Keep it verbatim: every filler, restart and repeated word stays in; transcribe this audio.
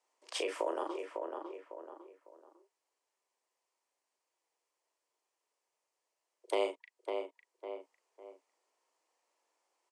Chifuno, chifuno, chifuno, chifuno. Eh, eh, eh, eh.